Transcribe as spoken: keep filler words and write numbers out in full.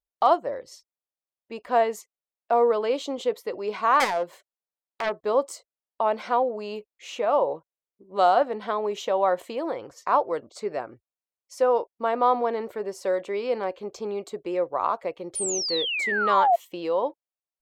others, because our relationships that we have are built on how we show love and how we show our feelings outward to them. So my mom went in for the surgery, and I continued to be a rock. I continued to, to not feel